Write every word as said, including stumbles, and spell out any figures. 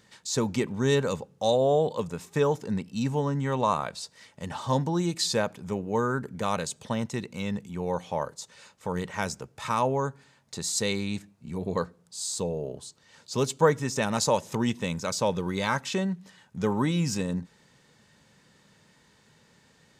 So get rid of all of the filth and the evil in your lives and humbly accept the word God has planted in your hearts, for it has the power to save your souls. So let's break this down. I saw three things. I saw the reaction, the reason,